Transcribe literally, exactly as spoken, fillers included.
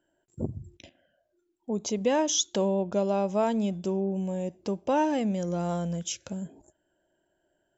у тебя что голова не думает тупая миланочка